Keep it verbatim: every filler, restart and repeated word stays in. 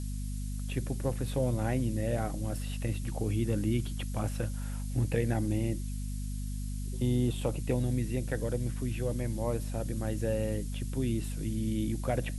tipo professor online, né? Uma assistência de corrida ali que te passa um treinamento. E só que tem um nomezinho que agora me fugiu a memória, sabe? Mas é tipo isso. E, e o cara te